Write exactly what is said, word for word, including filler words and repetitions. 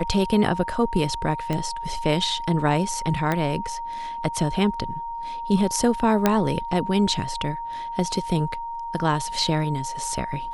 partaken of a copious breakfast with fish and rice and hard eggs at Southampton. He had so far rallied at Winchester as to think a glass of sherry necessary.